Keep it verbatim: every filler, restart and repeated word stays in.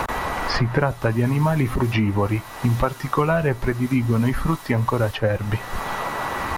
Si tratta di animali frugivori, in particolare prediligono i frutti ancora acerbi.